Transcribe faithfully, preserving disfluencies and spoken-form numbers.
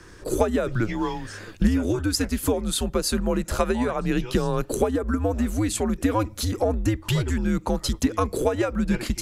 Incroyable. Les héros de cet effort ne sont pas seulement les travailleurs américains incroyablement dévoués sur le terrain qui, en dépit d'une quantité incroyable de critiques,